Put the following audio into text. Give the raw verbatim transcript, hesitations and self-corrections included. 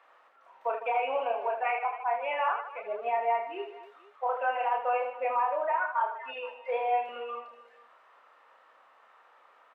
porque hay uno en Huerta de Castañeda, que venía de allí, otro en el Alto de Extremadura, aquí en,